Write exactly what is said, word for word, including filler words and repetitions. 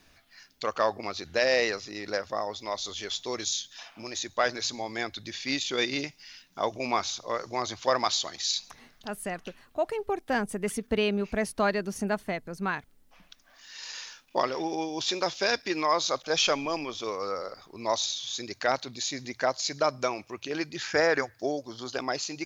trocar algumas ideias e levar aos nossos gestores municipais nesse momento difícil aí algumas, algumas informações. Tá certo. Qual que é a importância desse prêmio para a história do Sindafep, Osmar? Olha, o, o Sindafep, nós até chamamos o, o nosso sindicato de sindicato cidadão, porque ele difere um pouco dos demais sindicatos.